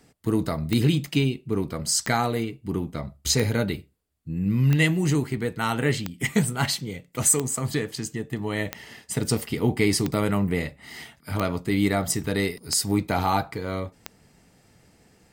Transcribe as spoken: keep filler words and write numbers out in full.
Budou tam vyhlídky, budou tam skály, budou tam přehrady. Nemůžou chybět nádraží, znáš mě, to jsou samozřejmě přesně ty moje srdcovky. OK, jsou tam jenom dvě. Hele, otevírám si tady svůj tahák.